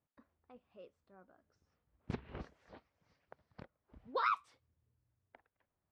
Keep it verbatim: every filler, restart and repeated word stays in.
I hate Starbucks. What?